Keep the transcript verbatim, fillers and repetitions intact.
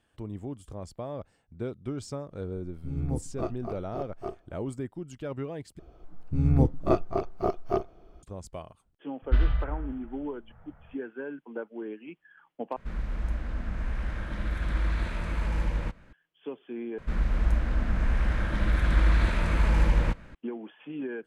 au niveau du transport de deux cent dix-sept mille dollars. La hausse des coûts du carburant explique le transport. Si on fait juste prendre au niveau euh, du coût du diesel pour la voirie, on parle... Ça, c'est... Il y a aussi... Euh...